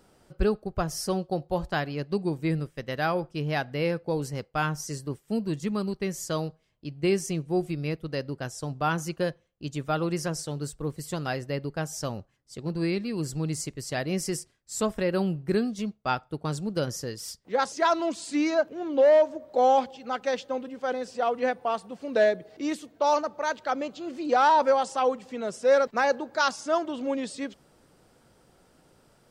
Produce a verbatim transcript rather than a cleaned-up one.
Preocupação com portaria do governo federal que readequa os repasses do Fundo de Manutenção e Desenvolvimento da Educação Básica e de Valorização dos Profissionais da Educação. Segundo ele, os municípios cearenses sofrerão um grande impacto com as mudanças. Já se anuncia um novo corte na questão do diferencial de repasse do Fundeb. Isso torna praticamente inviável a saúde financeira na educação dos municípios.